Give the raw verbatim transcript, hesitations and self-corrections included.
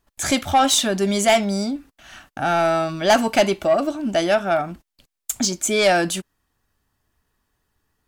très proche de mes amis, euh, l'avocat des pauvres. D'ailleurs, euh, j'étais euh, du